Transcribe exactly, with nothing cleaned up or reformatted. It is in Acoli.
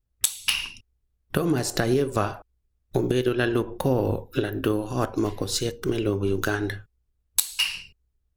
Thomas Tayeva obedo lalup kor ladwo ot moko cik me lobo Uganda.